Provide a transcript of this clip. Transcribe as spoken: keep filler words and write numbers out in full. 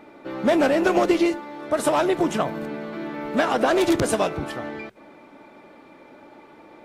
मैं नरेंद्र मोदी जी पर सवाल नहीं पूछ रहा हूं, मैं अदानी जी पे सवाल पूछ रहा हूं।